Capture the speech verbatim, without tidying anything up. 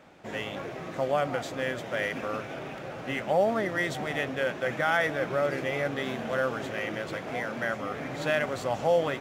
The Columbus newspaper. The only reason we didn't do it, the guy that wrote it, Andy, whatever his name is, I can't remember, said it was the Holy